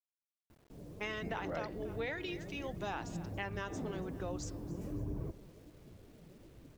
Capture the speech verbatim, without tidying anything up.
And I right. thought, well, where do you feel best? And that's when I would go